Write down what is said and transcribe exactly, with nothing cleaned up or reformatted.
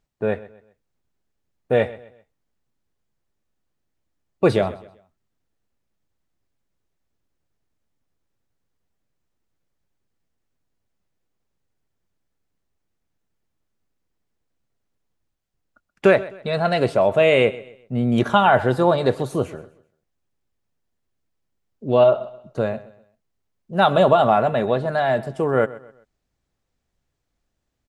对对，不行。对，因为他那个小费，你你看二十，最后你得付四十。我对，那没有办法，他美国现在他就是